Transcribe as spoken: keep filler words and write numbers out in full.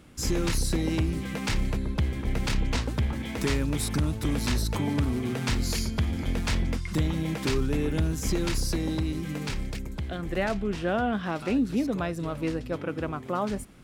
Eu sei, temos cantos escuros, tem intolerância, eu sei. Andréa Bujanra, bem-vindo mais uma vez aqui ao programa Aplausos.